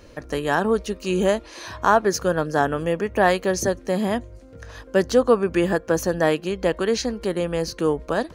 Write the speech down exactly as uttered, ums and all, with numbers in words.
तैयार हो चुकी है। आप इसको रमज़ानों में भी ट्राई कर सकते हैं, बच्चों को भी बेहद पसंद आएगी। डेकोरेशन के लिए मैं इसके ऊपर